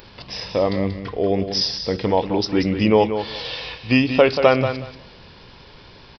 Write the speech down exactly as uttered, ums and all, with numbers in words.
Ähm, und dann können wir auch loslegen. Dino, wie fällt dein